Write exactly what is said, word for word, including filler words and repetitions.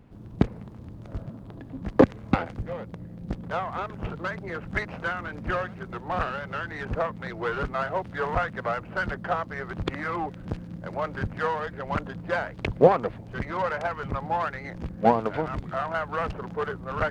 Good. Now, I'm making a speech down in Georgia tomorrow, and Ernie has helped me with it, and I hope you'll like it. I've sent a copy of it to you, and one to George, and one to Jack. Wonderful. So you ought to have it in the morning. Wonderful. I'll have Russell put it in the record.